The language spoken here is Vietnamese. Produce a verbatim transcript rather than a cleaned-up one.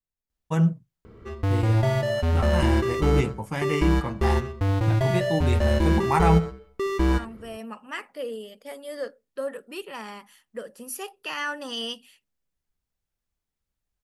Quân thì ờ, đó là về ưu điểm của Face ai đi. Còn bạn, bạn có biết ưu điểm về Facebook mắt không? Còn về mọc mắt thì theo như được, tôi được biết là độ chính xác cao nè,